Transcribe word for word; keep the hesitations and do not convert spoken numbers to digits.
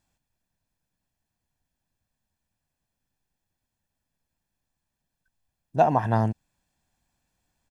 لا، ما احنا